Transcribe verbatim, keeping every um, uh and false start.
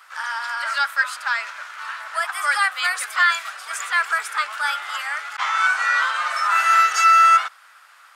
Uh, this is our first time. What? This is our first time. This is our first time playing here.